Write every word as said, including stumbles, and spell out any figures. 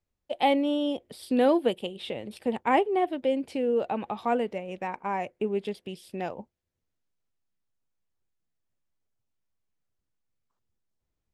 any snow vacations? Because I've never been to um a holiday that I it would just be snow.